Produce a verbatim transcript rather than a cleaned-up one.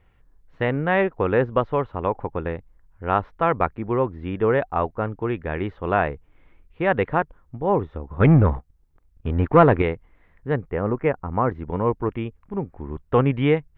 চেন্নাইৰ কলেজ বাছৰ চালকসকলে ৰাস্তাৰ বাকীবোৰক যিদৰে আওকাণ কৰি গাড়ী চলায় সেয়া দেখাত বৰ জঘন্য। এনেকুৱা লাগে যেন তেওঁলোকে আমাৰ জীৱনৰ প্ৰতি কোনো গুৰুত্ব নিদিয়ে।